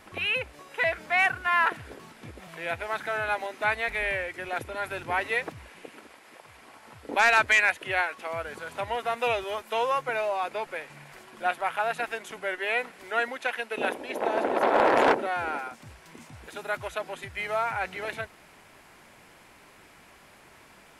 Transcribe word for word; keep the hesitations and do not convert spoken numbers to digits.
¡Y qué perna! Sí, hace más calor en la montaña que, que en las zonas del valle. Vale la pena esquiar, chavales. Estamos dándolo todo, pero a tope. Las bajadas se hacen súper bien. No hay mucha gente en las pistas, que es otra, es otra cosa positiva. Aquí vais a...